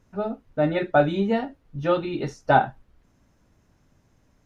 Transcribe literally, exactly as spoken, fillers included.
Daniel Padilla, Jody Starr.